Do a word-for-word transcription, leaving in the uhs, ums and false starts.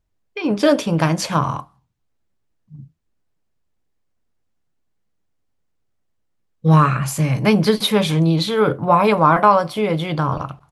那你真的挺赶巧。哇塞，那你这确实你是玩儿也玩儿到了，剧也剧到了。